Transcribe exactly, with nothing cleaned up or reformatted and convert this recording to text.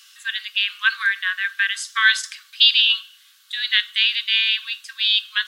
put in the game one way or another, but as far as competing, doing that day to day, week to week, month